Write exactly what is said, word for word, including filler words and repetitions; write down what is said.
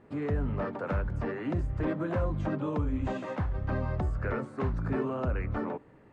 На тракте истреблял чудовищ с красоткой Ларой Крофт.